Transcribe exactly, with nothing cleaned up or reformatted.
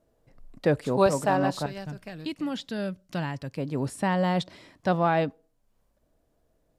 tök jó Hol programokat. Itt most uh, találtak egy jó szállást. Tavaly